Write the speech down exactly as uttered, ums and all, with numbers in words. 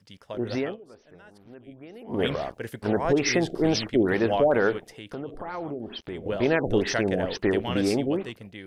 declutter the house. And that's great, but if a garage is clean, people can walk into it, take a look around. They will. They'll check it out. They want to see what they can do.